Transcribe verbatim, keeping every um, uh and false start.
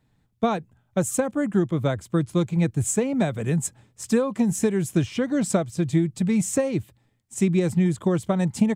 But a separate group of experts looking at the same evidence still considers the sugar substitute to be safe. C B S News correspondent Tina